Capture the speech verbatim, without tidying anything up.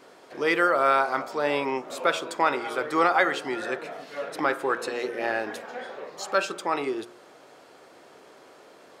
Later, uh, I'm playing Special twenties. I'm doing Irish music. It's my forte, and Special twenty is